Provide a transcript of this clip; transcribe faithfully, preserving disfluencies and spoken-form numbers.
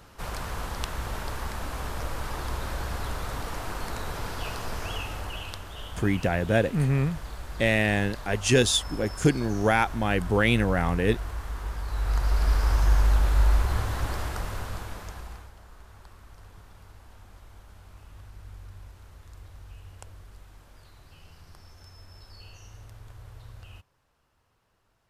pre-diabetic. Mm-hmm. And I just I couldn't wrap my brain around it.